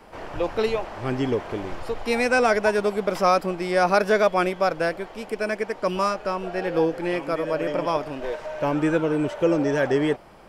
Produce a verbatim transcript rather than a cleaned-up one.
Local ਹੀ ਹੋ? ਹਾਂਜੀ local ਹੀ। ਸੋ ਕਿਵੇਂ ਦਾ ਲੱਗਦਾ ਜਦੋਂ ਕਿ ਬਰਸਾਤ ਹੁੰਦੀ ਆ, ਹਰ ਜਗ੍ਹਾ ਪਾਣੀ ਭਰਦਾ, ਕਿਉਂਕਿ ਕਿਤੇ ਨਾ ਕਿਤੇ ਕੰਮਾਂ ਕੰਮ ਦੇ ਲਈ ਲੋਕ ਨੇ, ਕਾਰੋਬਾਰੀ ਪ੍ਰਭਾਵਿਤ ਹੁੰਦੇ ਆ। ਕੰਮ ਦੀ ਤਾਂ ਬੜੀ ਮੁਸ਼ਕਿਲ ਹੁੰਦੀ ਸਾਡੇ ਵੀ।